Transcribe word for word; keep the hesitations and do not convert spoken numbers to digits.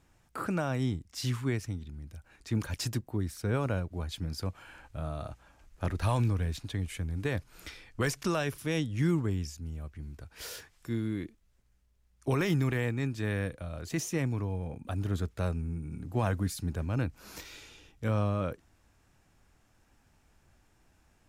큰아이 지후의 생일입니다. 지금 같이 듣고 있어요 라고 하시면서 어, 바로 다음 노래 신청해 주셨는데 웨스트라이프의 You Raise Me Up입니다. 그 원래 이 노래는 이제 어, 씨씨엠으로 만들어졌다고 알고 있습니다만은 어,